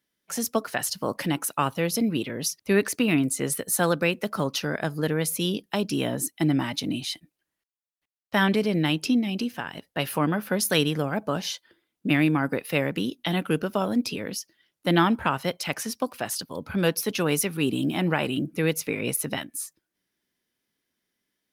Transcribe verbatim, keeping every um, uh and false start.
Texas Book Festival connects authors and readers through experiences that celebrate the culture of literacy, ideas, and imagination. Founded in nineteen ninety-five by former First Lady Laura Bush, Mary Margaret Farabee, and a group of volunteers, the nonprofit Texas Book Festival promotes the joys of reading and writing through its various events.